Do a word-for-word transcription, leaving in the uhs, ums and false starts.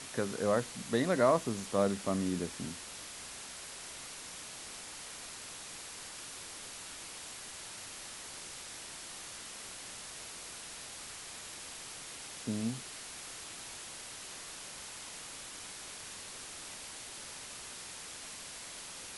Que eu acho bem legal essas histórias de família, assim. Sim.